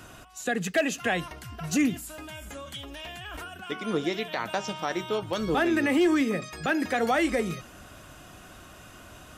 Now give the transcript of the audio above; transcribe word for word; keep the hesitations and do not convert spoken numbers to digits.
Surgical strike जी। लेकिन भैया जी Tata safari तो अब बंद हो गई है। बंद नहीं हुई है, बंद करवाई गई है।